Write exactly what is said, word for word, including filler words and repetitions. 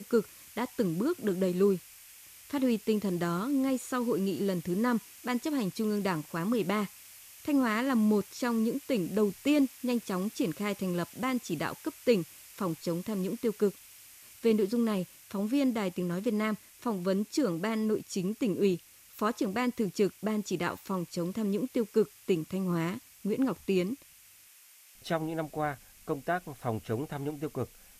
cực đã từng bước được đẩy lùi. Phát huy tinh thần đó, ngay sau hội nghị lần thứ năm Ban chấp hành Trung ương Đảng khóa mười ba, Thanh Hóa là một trong những tỉnh đầu tiên nhanh chóng triển khai thành lập Ban chỉ đạo cấp tỉnh phòng chống tham nhũng tiêu cực. Về nội dung này, phóng viên Đài Tiếng nói Việt Nam phỏng vấn trưởng Ban Nội chính tỉnh ủy, Phó trưởng Ban thường trực Ban chỉ đạo phòng chống tham nhũng tiêu cực tỉnh Thanh Hóa, Nguyễn Ngọc Tiến. Trong những năm qua, công tác phòng chống tham nhũng tiêu cực